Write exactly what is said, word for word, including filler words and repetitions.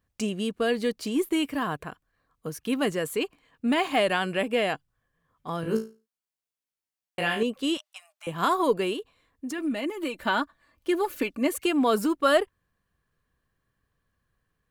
T V پر جو چیز دیکھ رہا تھا اس کی وجہ سے میں حیران رہ گیا اور اس حیرانی کی انتہا ہو گئی جب میں نے دیکھا کہ وہ فٹنس کے موضوع پر